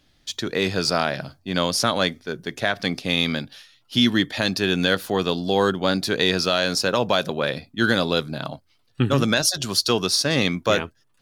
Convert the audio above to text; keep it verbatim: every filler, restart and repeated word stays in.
to Ahaziah. You know, it's not like the, the captain came and he repented and therefore the Lord went to Ahaziah and said, oh, by the way, you're going to live now. Mm-hmm. No, the message was still the same, but yeah.